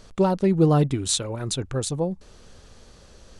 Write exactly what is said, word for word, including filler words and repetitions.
"Gladly will I do so," answered Percival.